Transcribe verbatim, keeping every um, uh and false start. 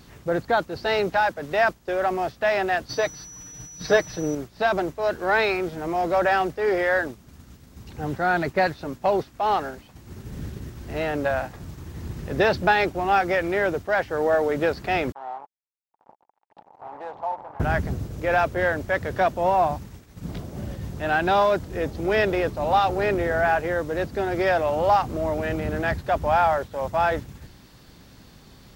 but it's got the same type of depth to it. I'm going to stay in that six, six and seven foot range, and I'm going to go down through here, and I'm trying to catch some post spawners. And uh, this bank will not get near the pressure where we just came from. I'm just hoping that I can get up here and pick a couple off. And I know it's, it's windy, it's a lot windier out here, but it's going to get a lot more windy in the next couple hours. So if I